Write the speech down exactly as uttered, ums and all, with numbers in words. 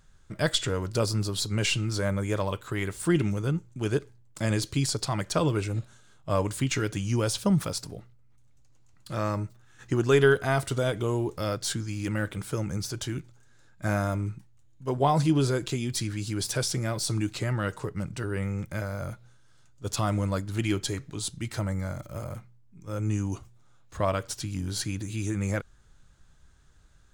Extra with dozens of submissions, and he had a lot of creative freedom with it. With it. And his piece, Atomic Television, uh, would feature at the U S Film Festival. Um, he would later, after that, go uh, to the American Film Institute. Um, but while he was at K U T V, he was testing out some new camera equipment during uh, the time when like the videotape was becoming a, a, a new product to use. He he and he had